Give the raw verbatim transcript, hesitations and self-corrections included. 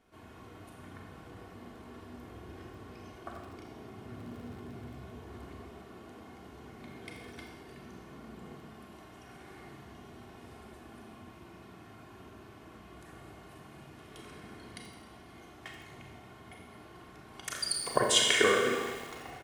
Quite securely.